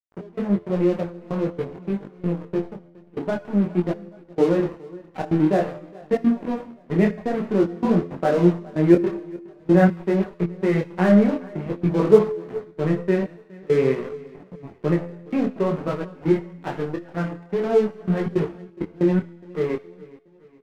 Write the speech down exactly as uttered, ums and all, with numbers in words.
tenemos que también con los procesos que va a significar poder habilitar centros en este nuestro punto para un mayor durante este año y por dos con este eh, con este cinco nos va a permitir atender a más de mayores que tienen eh,